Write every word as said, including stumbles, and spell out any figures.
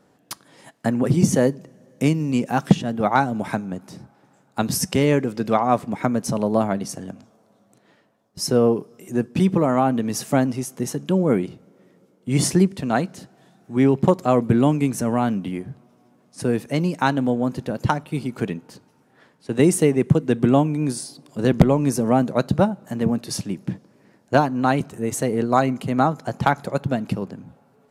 And what he said, Inni akhsha du'a Muhammad. I'm scared of the dua of Muhammad sallallahu alayhi wasallam. So the people around him, his friends, they said, don't worry. You sleep tonight, we will put our belongings around you. So if any animal wanted to attack you, he couldn't. So they say they put the belongings, their belongings around Utbah and they went to sleep. That night, they say a lion came out, attacked Utbah and killed him.